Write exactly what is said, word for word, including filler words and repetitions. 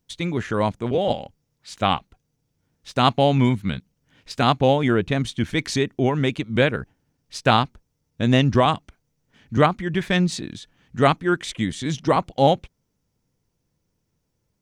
extinguisher off the wall. Stop. Stop all movement. Stop all your attempts to fix it or make it better. Stop and then drop. Drop your defenses. Drop your excuses. Drop all